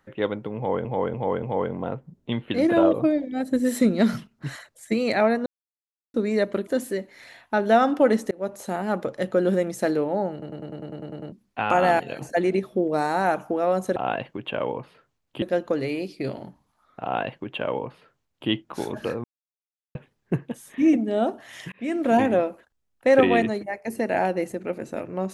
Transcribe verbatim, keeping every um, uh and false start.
prácticamente un joven, joven, joven, joven más Era un infiltrado. joven más ese señor. Sí, ahora no es su vida, porque se hablaban por este WhatsApp eh, con los de mi salón Ah, para mira. salir y jugar, jugaban cerca Ah, escucha vos. ¿Qué? del colegio. Ah, escucha vos. Qué cosas. Sí, ¿no? Bien Sí, raro. Pero sí. bueno, ya qué será de ese profesor, no